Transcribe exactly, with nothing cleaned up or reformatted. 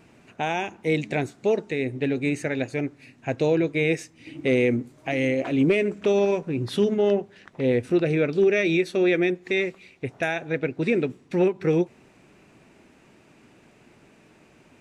a el transporte de lo que dice relación a todo lo que es eh, eh, alimentos, insumos, eh, frutas y verduras, y eso obviamente está repercutiendo. Pro, producto